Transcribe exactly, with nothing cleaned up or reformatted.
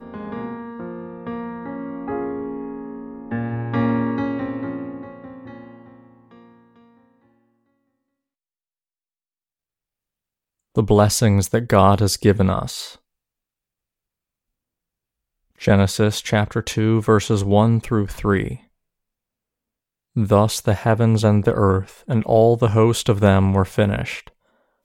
The blessings that God has given us. Genesis chapter two, verses one through three. Thus the heavens and the earth and all the host of them were finished.